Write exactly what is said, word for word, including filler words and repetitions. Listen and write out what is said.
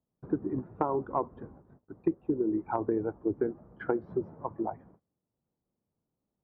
in found objects, particularly how they represent traces of life.